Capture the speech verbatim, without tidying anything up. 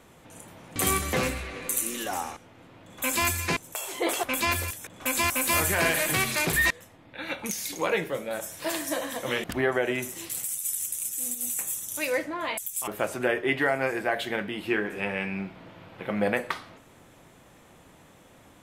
Gila. Okay. I'm sweating from that. I mean, we are ready. Wait, where's mine? The festive day. Adriana is actually going to be here in like a minute.